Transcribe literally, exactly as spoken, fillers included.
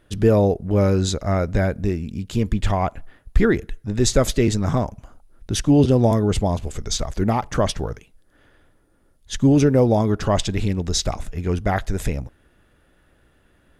bill was uh, that the, you can't be taught, period. That this stuff stays in the home. The school is no longer responsible for this stuff. They're not trustworthy. Schools are no longer trusted to handle this stuff. It goes back to the family.